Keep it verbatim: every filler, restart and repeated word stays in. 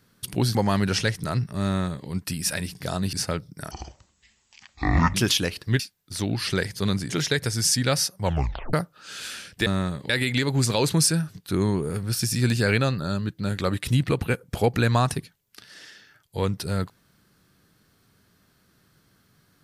Prost mal mit der schlechten an. Äh, und die ist eigentlich gar nicht, ist halt, ja. Mittelschlecht. Mit so schlecht, sondern mittelschlecht. Das ist Silas Wamaka, der äh, gegen Leverkusen raus musste. Du äh, wirst dich sicherlich erinnern, äh, mit einer, glaube ich, Knieproblematik. Und äh,